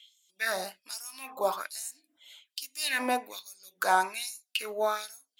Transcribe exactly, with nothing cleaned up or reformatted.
ber ma romo gwoko en ki bene me gwoko lugange ki woro